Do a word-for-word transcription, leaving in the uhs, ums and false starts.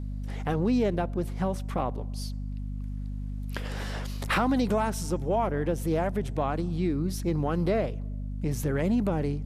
And we end up with health problems. How many glasses of water does the average body use in one day? Is there anybody